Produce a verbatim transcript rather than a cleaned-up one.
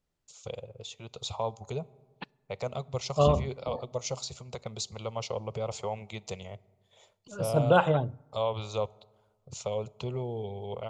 في شلة أصحاب وكده. فكان أكبر شخص اه. فيه أو أكبر شخص فيهم ده كان بسم الله ما شاء الله بيعرف يعوم جدا يعني. ف سباح يعني. اه بالظبط. فقلت له